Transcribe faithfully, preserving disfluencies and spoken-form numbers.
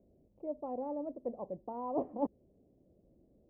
เคลียร์ไฟล์ได้แล้วมันจะเป็นออกเป็นป้าป่ะ